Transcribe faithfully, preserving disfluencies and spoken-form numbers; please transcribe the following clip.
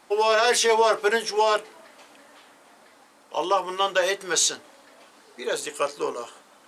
Var, her şey var, pirinç var. Allah bundan da etmesin. Biraz dikkatli olalım.